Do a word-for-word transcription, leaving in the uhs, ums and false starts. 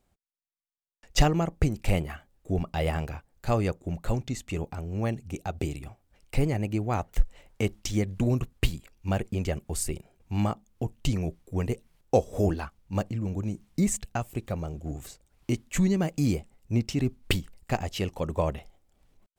Chal mar piny Kenya kuom ayanga ka oya kuom counties piero ang'wen gi abiriyo. Kenya nigi wath e tie duond pi mar Indian Ocean ma oting'o kuonde ohula ma iluongo ni East Africa Mangroves. E chunye ma iye nitiere pi ka achiel kod gode.